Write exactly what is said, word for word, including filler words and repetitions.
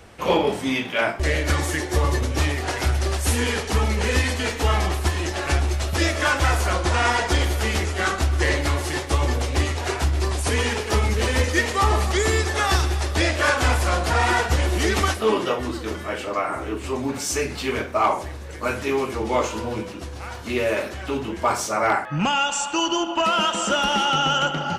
Como fica? Quem não se comunica, se comunique como fica. Fica na saudade, fica. Quem não se comunica, se comunique como fica. Fica na saudade, fica. Toda música me faz chorar. Eu sou muito sentimental. Mas tem uma que eu gosto muito, que é Tudo Passará. Mas tudo passa.